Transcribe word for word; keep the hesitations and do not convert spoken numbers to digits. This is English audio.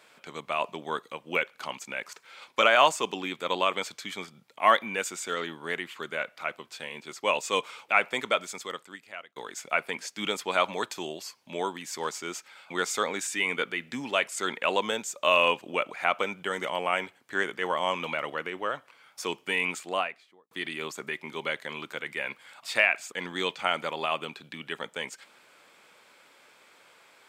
about the work of what comes next. But I also believe that a lot of institutions aren't necessarily ready for that type of change as well. So I think about this in sort of three categories. I think students will have more tools, more resources. We're certainly seeing that they do like certain elements of what happened during the online period that they were on, no matter where they were. So things like short videos that they can go back and look at again, chats in real time that allow them to do different things.